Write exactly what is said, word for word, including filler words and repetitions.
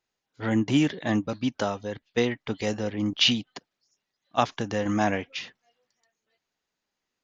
Randhir and Babita were paired together in "Jeet" after their marriage.